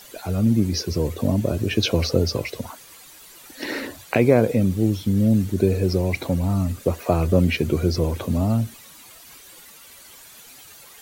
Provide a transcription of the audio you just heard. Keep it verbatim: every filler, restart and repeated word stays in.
الان این دویست هزار تومن باید بشه چهارصد هزار تومن. اگر امروز نون بوده هزار تومن و فردا میشه دو هزار تومن،